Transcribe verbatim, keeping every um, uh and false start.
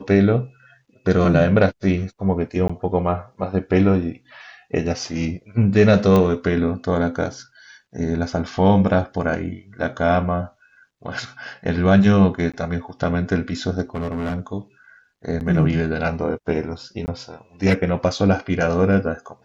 pelo, pero la Mm. hembra sí, es como que tiene un poco más, más de pelo y ella sí llena todo de pelo, toda la casa. Eh, las alfombras, por ahí, la cama, bueno, el baño que también justamente el piso es de color blanco, eh, me lo Mm. vive llenando de pelos y no sé, un día que no pasó la aspiradora ya es como